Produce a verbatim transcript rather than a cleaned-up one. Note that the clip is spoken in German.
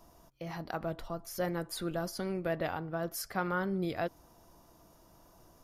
Er hat aber trotz seiner Zulassung bei der Anwaltskammer nie als